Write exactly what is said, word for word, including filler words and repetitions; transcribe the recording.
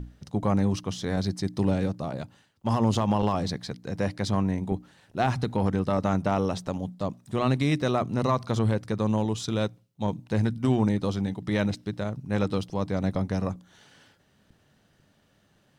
että kukaan ei usko siihen ja sitten siitä tulee jotain ja mä haluan samanlaiseksi, että et ehkä se on niinku lähtökohdilta jotain tällaista, mutta kyllä ainakin itsellä ne ratkaisuhetket on ollut silleen, että mä oon tehnyt duunia tosi niinku pienestä pitää neljätoistavuotiaan ekan kerran